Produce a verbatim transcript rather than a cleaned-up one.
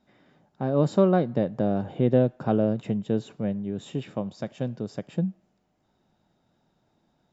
I also like that the header colour changes when you switch from section to section